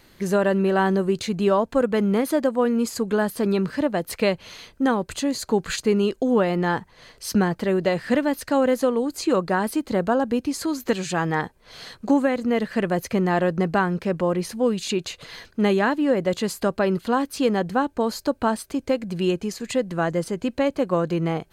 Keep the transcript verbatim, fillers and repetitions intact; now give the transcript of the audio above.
Zoran Milanović i dio oporbe nezadovoljni su glasanjem Hrvatske na općoj skupštini U N A. Smatraju da je Hrvatska u rezoluciji o Gazi trebala biti suzdržana. Guverner Hrvatske narodne banke Boris Vujčić najavio je da će stopa inflacije na dva posto pasti tek dvije tisuće dvadeset pete. godine.